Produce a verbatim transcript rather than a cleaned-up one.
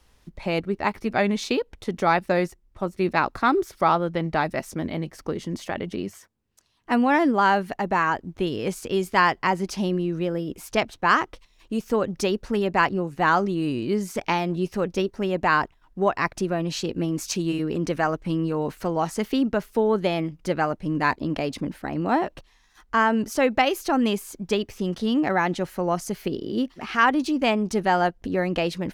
paired with active ownership to drive those positive outcomes rather than divestment and exclusion strategies. And what I love about this is that as a team, you really stepped back, you thought deeply about your values, and you thought deeply about what active ownership means to you in developing your philosophy before then developing that engagement framework. Um, so based on this deep thinking around your philosophy, how did you then develop your engagement